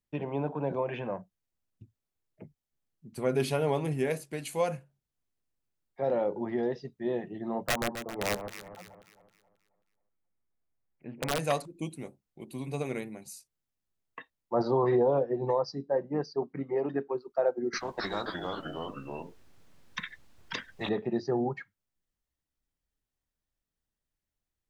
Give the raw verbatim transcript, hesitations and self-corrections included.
Termina com o negão original. Tu vai deixar meu mano Rian S P de fora. Cara, o Rian S P, ele não tá mais tão alto. Ele tá mais alto que o Tuto, meu. O Tuto não tá tão grande, mas. Mas o Rian, ele não aceitaria ser o primeiro depois do cara abrir o show, tá ligado? Ele ia querer ser o último.